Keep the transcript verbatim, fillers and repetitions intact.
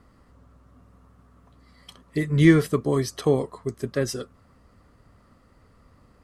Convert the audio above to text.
It knew of the boy's talk with the desert.